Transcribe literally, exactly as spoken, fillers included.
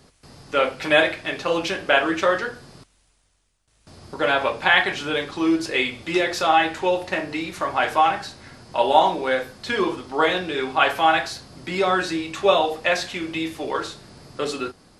the Kinetic Intelligent Battery Charger. We're going to have a package that includes a B X I twelve ten D from Hyphonics, along with two of the brand new Hyphonics B R Z twelve S Q D fours. Those are the